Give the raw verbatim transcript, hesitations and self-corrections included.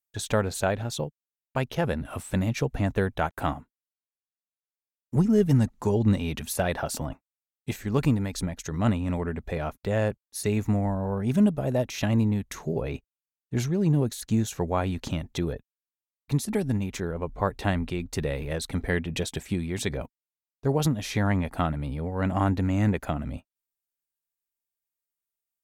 to Start a Side Hustle by Kevin of financial panther dot com. We live in the golden age of side hustling. If you're looking to make some extra money in order to pay off debt, save more, or even to buy that shiny new toy, there's really no excuse for why you can't do it. Consider the nature of a part-time gig today as compared to just a few years ago. There wasn't a sharing economy or an on-demand economy.